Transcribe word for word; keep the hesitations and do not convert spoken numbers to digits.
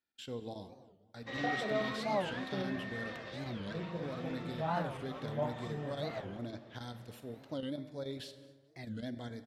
so long. I do this to myself sometimes where, damn, right, I want to get it perfect, I want to get it right, I want to have the full plan in place, and then by the